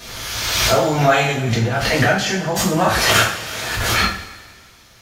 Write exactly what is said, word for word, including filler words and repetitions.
Oh meine Güte, der hat einen ganz schönen Haufen gemacht.